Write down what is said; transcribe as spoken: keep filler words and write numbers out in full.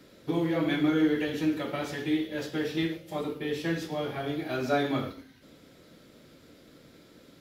improve your memory retention capacity, especially for the patients who are having Alzheimer's.